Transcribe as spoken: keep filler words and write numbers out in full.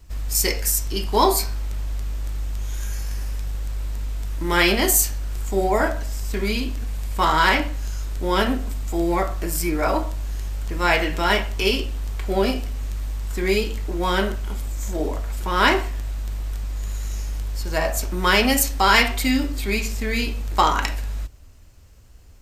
six equals minus four, three, five, one, four, zero divided by eight point three one four five. So that's minus five two three three five.